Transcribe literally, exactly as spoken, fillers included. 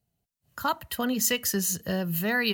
COP twenty-six is a very